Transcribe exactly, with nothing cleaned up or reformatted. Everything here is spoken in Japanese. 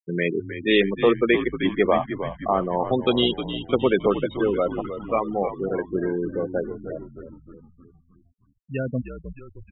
すめです。で、ソルトレイクシティ行けば、あの、本当にそこで到着量がたくさんもう売られている状態ですね。いや、でも、